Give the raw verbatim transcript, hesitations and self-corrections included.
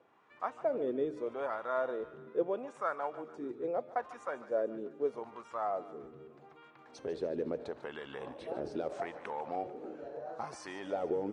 ahlangene izolo eHarare ebonisana ukuthi engaphathisa njani kwezombusazwe. Especially eMathebeleland asila freedom asila